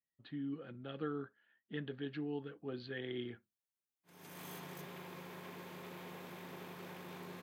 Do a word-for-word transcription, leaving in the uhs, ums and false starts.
to another individual that was a